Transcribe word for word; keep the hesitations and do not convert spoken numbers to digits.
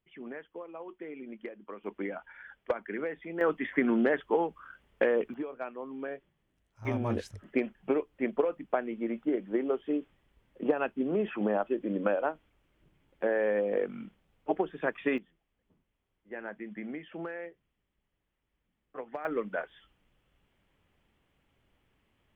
η UNESCO αλλά ούτε η ελληνική αντιπροσωπεία. Το ακριβές είναι ότι στην UNESCO ε, διοργανώνουμε Α, την, την, την πρώτη πανηγυρική εκδήλωση για να τιμήσουμε αυτή την ημέρα ε, όπως της αξίζει. Για να την τιμήσουμε προβάλλοντας